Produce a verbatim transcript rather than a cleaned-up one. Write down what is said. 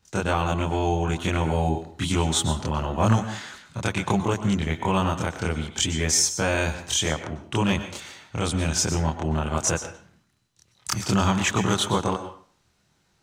dále novou litinovou bílou smaltovanou vanu a taky kompletní dvě kola na traktorový přívěs P tři a půl tuny, rozměr sedm a půl na dvacet. Je to na Havlíčkobrodsku a